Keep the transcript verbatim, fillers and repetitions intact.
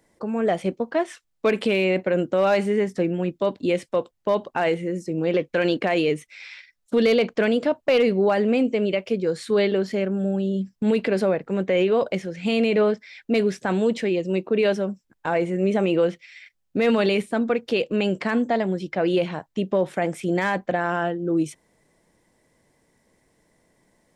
como las épocas, porque de pronto a veces estoy muy pop y es pop pop, a veces estoy muy electrónica y es full electrónica, pero igualmente mira que yo suelo ser muy, muy crossover, como te digo, esos géneros me gusta mucho y es muy curioso. A veces mis amigos me molestan porque me encanta la música vieja, tipo Frank Sinatra, Luis